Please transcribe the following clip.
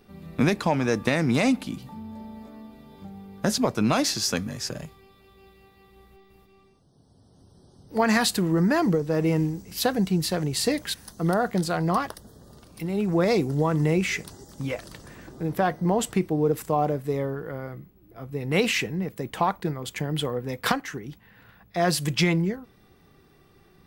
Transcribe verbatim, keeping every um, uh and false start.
And they call me that damn Yankee. That's about the nicest thing they say. One has to remember that in seventeen seventy-six, Americans are not in any way one nation yet. In fact, most people would have thought of their, uh, of their nation, if they talked in those terms, or of their country, as Virginia,